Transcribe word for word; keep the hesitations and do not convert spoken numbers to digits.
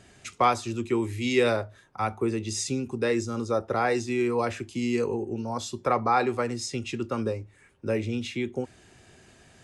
passos do que eu via há coisa de cinco, dez anos atrás, e eu acho que o, o nosso trabalho vai nesse sentido também, da gente